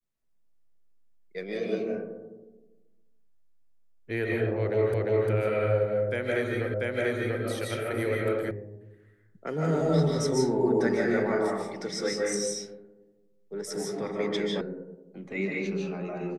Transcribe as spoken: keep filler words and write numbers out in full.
جميل. ايه الاخبار؟ انت بتعمل ايه دلوقتي؟ شغال في ايه ولا كده؟ انا خلاص، هو تانية جامعة في كمبيوتر ساينس ولسه مختار ميجر بقى. انت ايه اللي شغال عليه دلوقتي؟